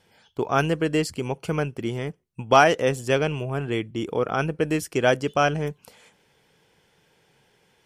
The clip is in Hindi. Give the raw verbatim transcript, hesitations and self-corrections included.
तो आंध्र प्रदेश के मुख्यमंत्री हैं वाई एस जगन मोहन रेड्डी और आंध्र प्रदेश के राज्यपाल हैं